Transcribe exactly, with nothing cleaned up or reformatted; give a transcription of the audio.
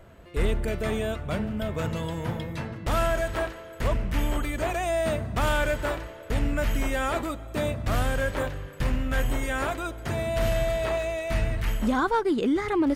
ಏಕತೆಯ ಬಣ್ಣವನು ಭಾರತ ಒಗ್ಗೂಡಿದರೆ ಭಾರತ ಉನ್ನತಿಯಾಗುತ್ತೆ ಭಾರತ ಉನ್ನತಿಯಾಗುತ್ತೆ. ಯಾವಾಗ ಎಲ್ಲರ